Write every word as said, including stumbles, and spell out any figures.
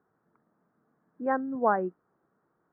因為